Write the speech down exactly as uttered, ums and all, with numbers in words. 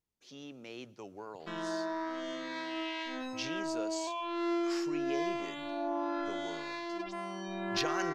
He made the worlds. Jesus created the world. John